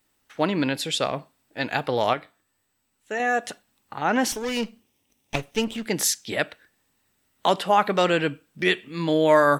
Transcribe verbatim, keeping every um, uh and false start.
twenty minutes or so, an epilogue, that, honestly, I think you can skip. I'll talk about it a bit more